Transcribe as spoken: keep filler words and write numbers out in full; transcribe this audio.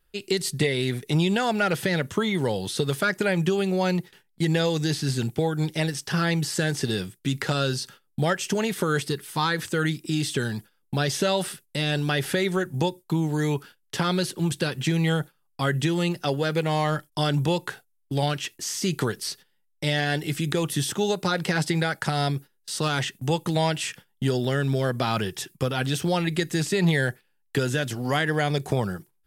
It's Dave, and you know I'm not a fan of pre-rolls, so the fact that I'm doing one, you know this is important, and it's time sensitive because March twenty-first at five thirty Eastern, myself and my favorite book guru, Thomas Umstattd Junior, are doing a webinar on book launch secrets. And if you go to schoolofpodcasting.com slash book launch, you'll learn more about it. But I just wanted to get this in here because that's right around the corner.